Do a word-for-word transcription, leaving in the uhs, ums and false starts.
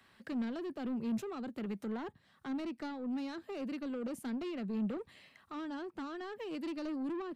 நல்லது தரும் என்றும் அவர் தெரிவித்துள்ளார். அமெரிக்கா உண்மையாக எதிரிகளோடு சண்டையிட வேண்டும், ஆனால் தானாக எதிரிகளை உருவாக்கி